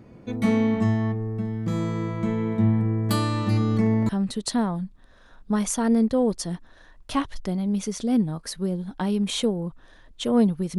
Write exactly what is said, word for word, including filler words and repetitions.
Come to town. My son and daughter, Captain and Missus Lennox, will, I am sure, join with